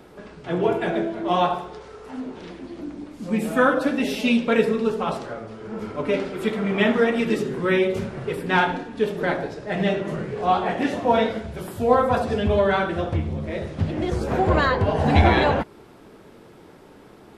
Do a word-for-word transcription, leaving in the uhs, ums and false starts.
I want, uh, refer to the sheet, but as little as possible. Okay? If you can remember any of this, great. If not, just practice. And then, uh, at this point, the four of us are going to go around and help people, okay? In this format,